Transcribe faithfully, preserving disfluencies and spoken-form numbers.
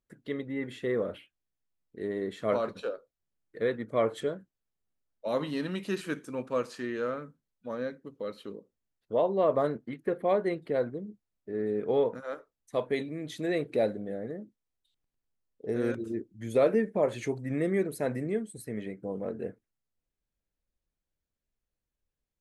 Tık Gemi diye bir şey var. Ee, şarkı. Parça. Evet, bir parça. Abi yeni mi keşfettin o parçayı ya? Manyak bir parça o. Vallahi ben ilk defa denk geldim. Ee, o Aha, Top ellinin içine denk geldim yani. Ee, evet. Güzel de bir parça. Çok dinlemiyordum. Sen dinliyor musun Semih Cenk normalde?